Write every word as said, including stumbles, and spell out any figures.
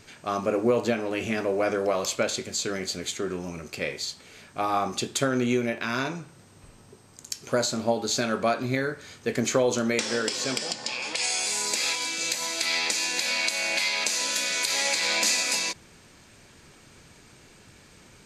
um, but it will generally handle weather well, especially considering it's an extruded aluminum case. Um, to turn the unit on, press and hold the center button here. The controls are made very simple.